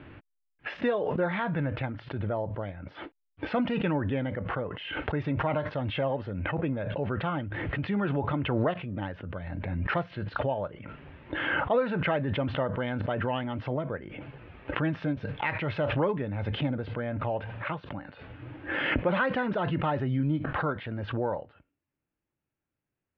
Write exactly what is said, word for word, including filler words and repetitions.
Still, there have been attempts to develop brands. Some take an organic approach, placing products on shelves and hoping that over time, consumers will come to recognize the brand and trust its quality. Others have tried to jumpstart brands by drawing on celebrity. For instance, actor Seth Rogen has a cannabis brand called Houseplant. But High Times occupies a unique perch in this world.